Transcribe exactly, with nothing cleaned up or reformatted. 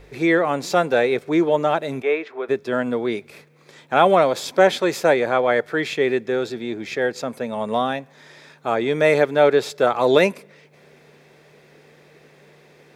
here on Sunday if we will not engage with it during the week. And I want to especially tell you how I appreciated those of you who shared something online. Uh, you may have noticed uh, a link